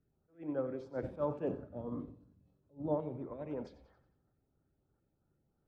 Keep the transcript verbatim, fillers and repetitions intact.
really noticed, and I felt it um, along with the audience,